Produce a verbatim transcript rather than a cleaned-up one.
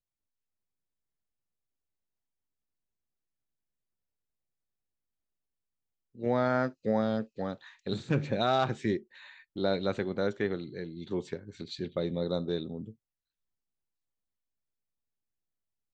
Guau, guau, guau. El- ah, sí. La, la segunda vez que dijo el, el Rusia, es el, el país más grande del mundo.